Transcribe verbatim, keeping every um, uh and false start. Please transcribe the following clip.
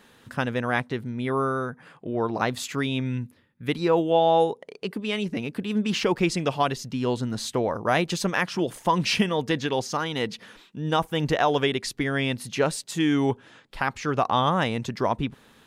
kind of interactive mirror or live stream video wall. It could be anything. It could even be showcasing the hottest deals in the store, right? Just some actual functional digital signage. Nothing to elevate experience, just to capture the eye and to draw people